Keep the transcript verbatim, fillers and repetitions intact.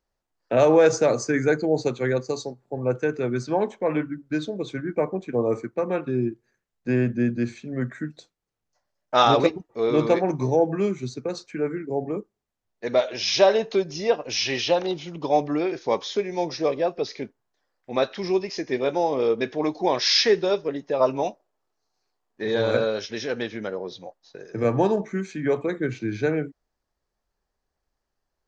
Ah ouais, ça, c'est exactement ça. Tu regardes ça sans te prendre la tête. Mais c'est marrant que tu parles de Luc Besson parce que lui, par contre, il en a fait pas mal des, des, des, des films cultes. Ah oui, Notamment, oui, oui, oui. notamment Le Grand Bleu. Je sais pas si tu l'as vu, Le Grand Bleu. Eh ben, j'allais te dire, j'ai jamais vu le Grand Bleu. Il faut absolument que je le regarde parce que on m'a toujours dit que c'était vraiment, euh, mais pour le coup, un chef-d'œuvre littéralement. Et Ouais. euh, je l'ai jamais vu malheureusement. Et ben C'est- moi non plus, figure-toi que je l'ai jamais vu.